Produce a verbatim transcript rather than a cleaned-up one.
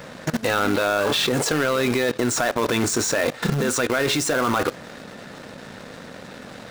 And uh, she had some really good, insightful things to say. Mm-hmm. It's like right as she said them, I'm like,